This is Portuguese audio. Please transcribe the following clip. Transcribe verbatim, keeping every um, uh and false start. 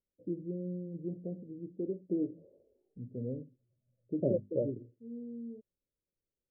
e de um, de um ponto de vista europeu, entendeu? O que você acha disso?